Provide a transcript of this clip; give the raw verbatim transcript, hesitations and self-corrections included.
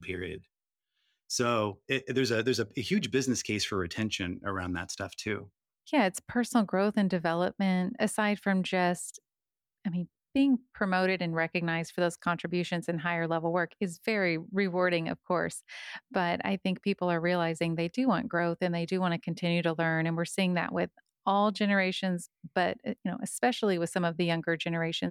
period. So it, there's a there's a, a huge business case for retention around that stuff too. Yeah, it's personal growth and development aside from just, I mean, being promoted and recognized for those contributions and higher level work is very rewarding, of course. But I think people are realizing they do want growth and they do want to continue to learn. And we're seeing that with all generations, but you know, especially with some of the younger generations.